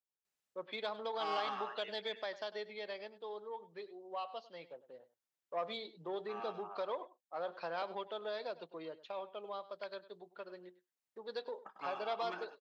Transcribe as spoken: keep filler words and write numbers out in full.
तो फिर हम लोग ऑनलाइन बुक हाँ ये करने पे पैसा दे दिए रहेंगे न, तो वो लोग दे- वापस नहीं करते हैं। तो अभी दो दिन हाँ का बुक हाँ करो। अगर खराब होटल रहेगा तो कोई अच्छा होटल वहां पता करके बुक कर देंगे, क्योंकि देखो हाँ। अब हैदराबाद मैं